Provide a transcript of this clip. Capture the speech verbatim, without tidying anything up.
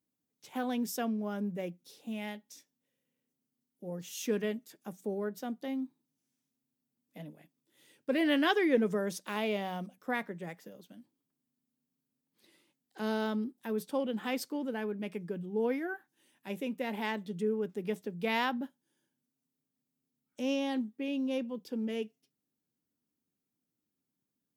telling someone they can't or shouldn't afford something. Anyway. But in another universe, I am a Cracker Jack salesman. Um, I was told in high school that I would make a good lawyer. I think that had to do with the gift of gab and being able to make